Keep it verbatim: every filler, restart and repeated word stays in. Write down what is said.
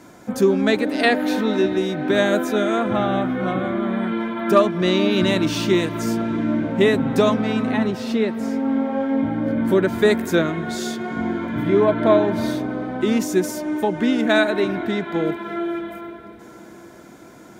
To make it actually better. Don't mean any shit. It don't mean any shit. For the victims, you oppose ISIS for beheading people.